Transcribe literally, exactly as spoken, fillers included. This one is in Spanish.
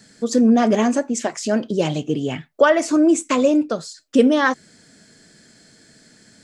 en una gran satisfacción y alegría. ¿Cuáles son mis talentos? ¿Qué me hace